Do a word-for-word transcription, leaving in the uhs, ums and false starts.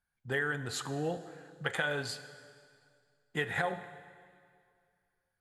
there in the school, because it helped